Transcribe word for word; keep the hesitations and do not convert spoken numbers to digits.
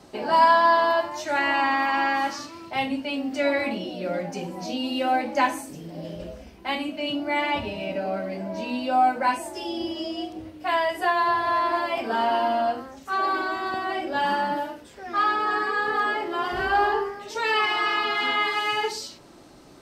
Love trash, anything dirty or dingy or dusty, anything ragged, orangey or rusty, 'cause I love, I love, I love trash.